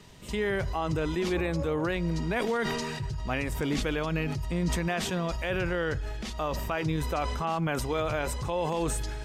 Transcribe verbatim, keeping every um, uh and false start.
here on the Leave It in the Ring network. My name is Felipe Leon, international editor of fight news dot com, as well as co-host